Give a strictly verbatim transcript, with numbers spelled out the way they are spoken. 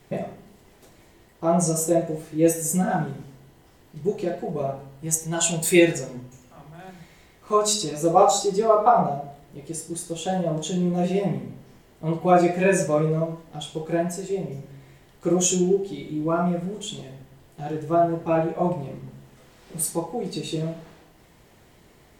Nie. Pan zastępów jest z nami. Bóg Jakuba jest naszą twierdzą. Amen. Chodźcie, zobaczcie dzieła Pana, jakie spustoszenia uczynił na ziemi. On kładzie kres wojną, aż po krańce ziemi. Kruszy łuki i łamie włócznie, a rydwany pali ogniem. Uspokójcie się